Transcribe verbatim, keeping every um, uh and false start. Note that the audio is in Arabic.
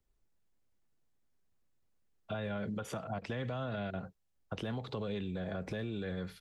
ايوه بس هتلاقي بقى، هتلاقي مقتبل ال- هتلاقي ال-